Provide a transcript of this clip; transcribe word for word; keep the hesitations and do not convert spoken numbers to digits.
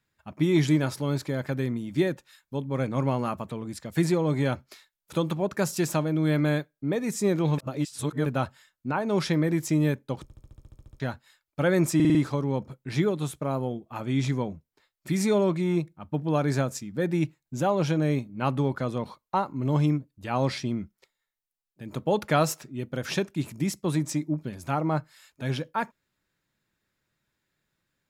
a PhD na Slovenskej akadémii vied v odbore normálna a patologická fyziológia. V tomto podcaste sa venujeme medicíne dlhodobá teda najnovšej medicíne tohto prevencii chorôb životosprávou a výživou, fyziológii a popularizácii vedy založenej na dôkazoch a mnohým ďalším. Tento podcast je pre všetkých k dispozícii úplne zdarma, takže ak